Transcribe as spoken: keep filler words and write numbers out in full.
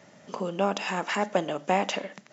could not have happened better